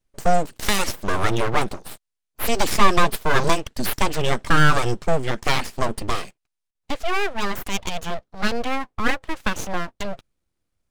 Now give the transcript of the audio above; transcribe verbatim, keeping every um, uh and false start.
Prove cash flow on your rentals. See the show notes for a link to schedule your call and prove your cash flow today. If you're a real estate agent, lender, or professional, and